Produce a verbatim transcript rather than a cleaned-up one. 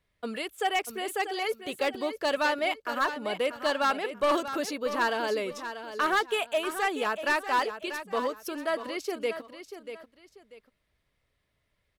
अमृतसर एक्सप्रेसक लेल ticket book करबामे अहाँक मददि करबामे बहुत खुशी बुझा रहल अछि। अहाँकेँ एहिसँ यात्रा काल किछु बहुत सुन्दर दृश्य देख